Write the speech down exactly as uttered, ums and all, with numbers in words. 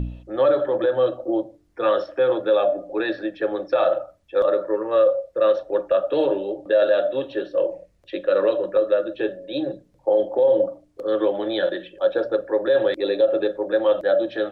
nu are o problemă cu transferul de la București, să zicem, în țară, ci are o problemă transportatorul de a le aduce, sau cei care au luat contract de a le aduce din Hong Kong în România. Deci această problemă e legată de problema de a aduce în